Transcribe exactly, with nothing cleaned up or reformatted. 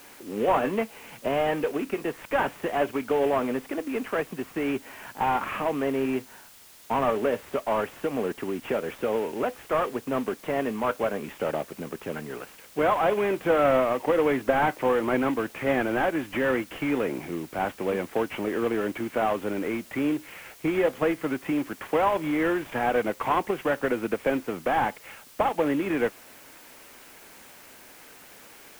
one, and we can discuss as we go along. And it's going to be interesting to see uh, how many on our list are similar to each other. So let's start with number ten. And Mark, why don't you start off with number ten on your list? Well, I went uh, quite a ways back for my number ten, and that is Jerry Keeling, who passed away, unfortunately, earlier in two thousand eighteen. He uh, played for the team for twelve years, had an accomplished record as a defensive back, but when they needed a